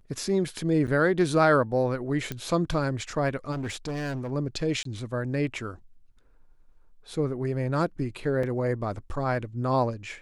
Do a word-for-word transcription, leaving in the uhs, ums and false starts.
It seems to me very desirable that we should sometimes try to understand the limitations of our nature, so that we may not be carried away by the pride of knowledge